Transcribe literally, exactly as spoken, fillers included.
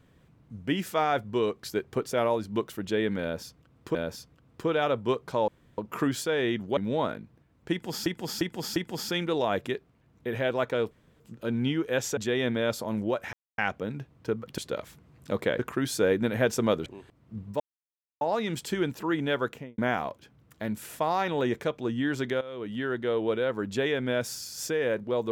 B five Books that puts out all these books for J M S put, put out a book called Crusade One. People, people, people, people seem to like it. It had like a a new essay J M S on what happened to, to stuff. Okay, the Crusade. And then it had some others. Volumes two and three never came out. And finally, a couple of years ago, a year ago, whatever, J M S said, well, the